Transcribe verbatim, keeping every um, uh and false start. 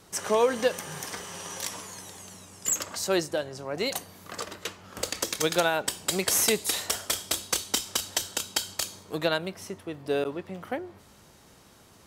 It's cold, so it's done, it's ready. We're gonna mix it. We're gonna mix it with the whipping cream.